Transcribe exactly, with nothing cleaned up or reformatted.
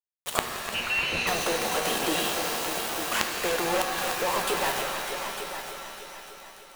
ทำตัวปกติดีไม่รู้ว่าเขาคิดแบบ